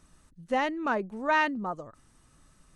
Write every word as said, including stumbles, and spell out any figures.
Then my grandmother.